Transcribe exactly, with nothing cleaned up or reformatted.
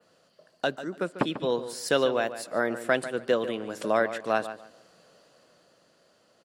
A group of people's silhouettes are in front of a building with large glass.